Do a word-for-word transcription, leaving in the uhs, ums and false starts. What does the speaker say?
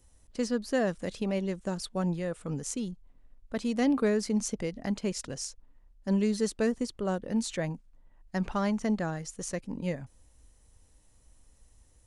'Tis observed that he may live thus one year from the sea, but he then grows insipid and tasteless, and loses both his blood and strength, and pines and dies the second year.